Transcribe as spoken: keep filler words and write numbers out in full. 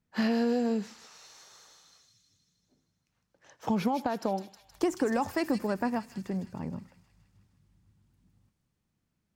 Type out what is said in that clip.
Euh... Franchement, pas tant. Qu'est-ce que Laure fait que pourrait pas faire Plutonique, par exemple ?